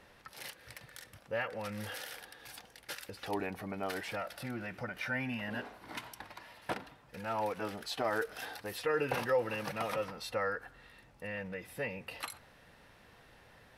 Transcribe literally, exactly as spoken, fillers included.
That one is towed in from another shop too. They put a tranny in it, and now it doesn't start. They started and drove it in, but now it doesn't start. And they think